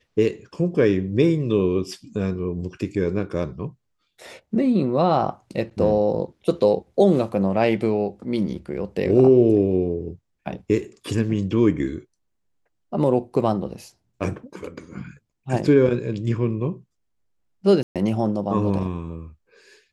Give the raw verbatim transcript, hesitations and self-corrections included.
え、今回メインの、スあの目的は何かあるの？メインは、えっうん。と、ちょっと音楽のライブを見に行く予定があって、おー。はい。え、ちなみにどういう、あ、もうロックバンドです。あ、ロックバンドか。はい。それは日本の？そうですね、日本のバンドで。ああ